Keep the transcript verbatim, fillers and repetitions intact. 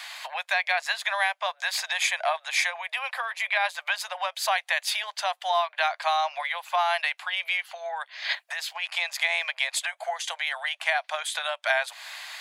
But with that, guys, this is going to wrap up this edition of the show. We do encourage you guys to visit the website, that's heel tough blog dot com, where you'll find a preview for this weekend's game against Newport. There'll be a recap posted up as